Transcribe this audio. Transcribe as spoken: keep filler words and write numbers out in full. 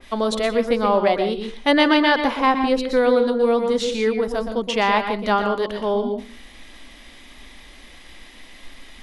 almost everything already, and am I not the happiest girl in the world this year with Uncle Jack and Donald at home?